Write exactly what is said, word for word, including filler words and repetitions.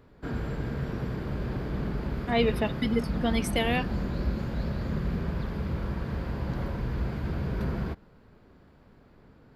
Ah, il veut faire que des trucs en extérieur.